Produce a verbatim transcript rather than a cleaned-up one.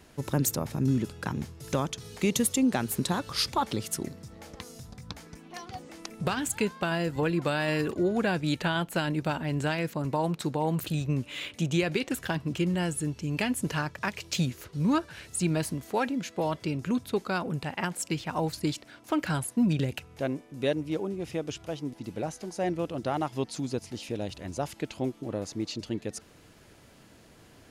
zur Bremsdorfer Mühle gegangen. Dort geht es den ganzen Tag sportlich zu. Basketball, Volleyball oder wie Tarzan über ein Seil von Baum zu Baum fliegen. Die diabeteskranken Kinder sind den ganzen Tag aktiv. Nur, sie messen vor dem Sport den Blutzucker unter ärztlicher Aufsicht von Carsten Mielek. Dann werden wir ungefähr besprechen, wie die Belastung sein wird. Und danach wird zusätzlich vielleicht ein Saft getrunken oder das Mädchen trinkt jetzt